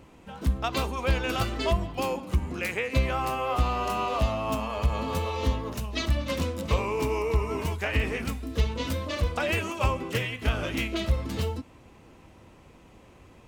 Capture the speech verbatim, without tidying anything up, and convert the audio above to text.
Abahuela Momo Kulea Okay, I okay.